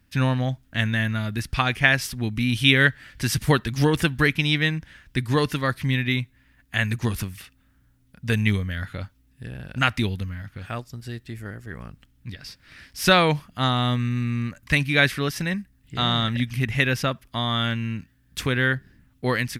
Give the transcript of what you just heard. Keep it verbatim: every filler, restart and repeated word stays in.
to normal. And then uh, this podcast will be here to support the growth of Breaking Even, the growth of our community, and the growth of the new America. Yeah. Not the old America. Health and safety for everyone. Yes. So, um, thank you guys for listening. Yeah. Um, you can hit us up on Twitter or Instagram.